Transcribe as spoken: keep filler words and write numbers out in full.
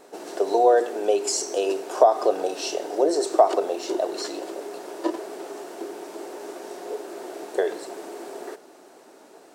the Lord makes a proclamation. What is this proclamation that we see him make? Very easy.